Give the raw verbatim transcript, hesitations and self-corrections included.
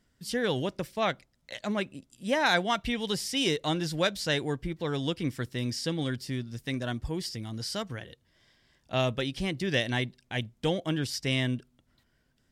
Serial, what the fuck? I'm like, yeah, I want people to see it on this website where people are looking for things similar to the thing that I'm posting on the subreddit. Uh, but you can't do that, and I I don't understand